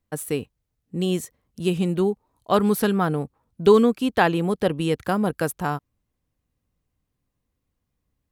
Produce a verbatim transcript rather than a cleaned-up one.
سے نیز یہ ہندو اور مسلمانوں دونوں کی تعلیم و تربیت کا مرکز تھا ۔